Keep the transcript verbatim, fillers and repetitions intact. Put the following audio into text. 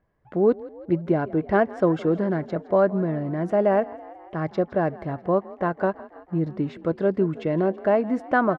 पूत विद्यापीठांत संशोधनाचें पद मेळयना जाल्यार ताचे प्राध्यापक ताका निर्देशपत्र दिवचे नात काय दिसता म्हाका.